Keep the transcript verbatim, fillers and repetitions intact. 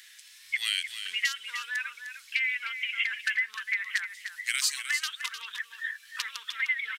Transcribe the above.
Bueno. Mirando a ver qué noticias tenemos de allá. Gracias. Por lo menos por los, por los medios